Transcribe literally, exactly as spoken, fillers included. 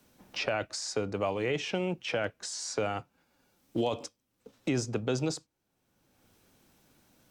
checks uh, the valuation, checks uh, what is the business